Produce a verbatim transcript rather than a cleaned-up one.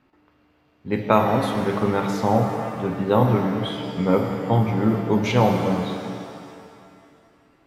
Les parents sont des commerçants de biens de luxe, meubles, pendules, objets en bronze.